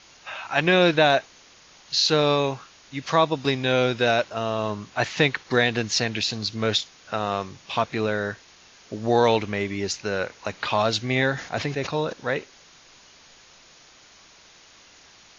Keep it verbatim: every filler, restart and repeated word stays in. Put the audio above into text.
I know that, so you probably know that um, I think Brandon Sanderson's most um, popular world maybe is the, like, Cosmere, I think they call it, right?